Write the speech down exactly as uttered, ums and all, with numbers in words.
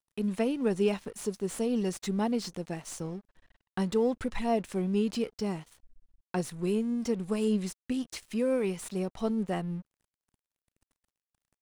In vain were the efforts of the sailors to manage the vessel, and all prepared for immediate death, as wind and waves beat furiously upon them.